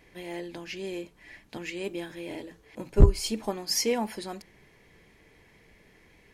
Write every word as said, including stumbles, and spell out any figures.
Réel, danger, danger est bien réel. On peut aussi prononcer en faisant